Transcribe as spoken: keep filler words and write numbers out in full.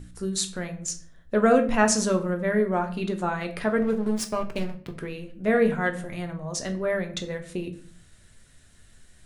Blue Springs. The road passes over a very rocky divide covered with loose volcanic debris, very hard for animals and wearing to their feet.